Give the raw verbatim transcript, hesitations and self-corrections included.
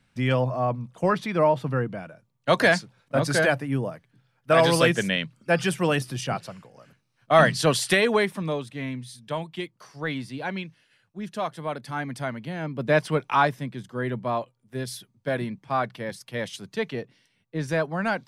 deal. Um, Corsi, they're also very bad at. Okay. That's, that's okay. a stat that you like. That I just relates, like the name. That just relates to shots on goal. All right, so stay away from those games. Don't get crazy. I mean, we've talked about it time and time again, but that's what I think is great about this betting podcast, Cash the Ticket, is that we're not